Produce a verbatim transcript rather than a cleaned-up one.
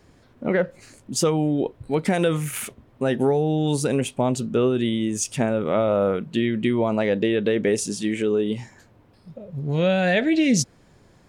Okay. So what kind of like roles and responsibilities kind of uh, do you do on like a day-to-day basis usually? Well, every day's